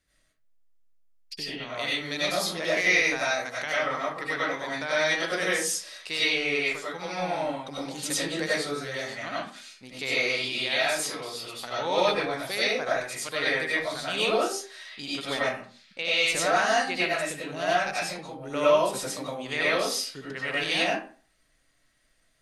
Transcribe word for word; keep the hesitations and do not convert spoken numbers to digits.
Sí, no, en menos un viaje tan, tan caro, ¿no? Porque, bueno, comenta M P tres que fue como, como quince mil pesos de viaje, ¿no? Y que ya se los, se los pagó de buena fe para que se fuera a divertir con sus amigos. Y pues bueno, eh, se van, llegan a este lugar, hacen como vlogs, hacen como videos el primer día.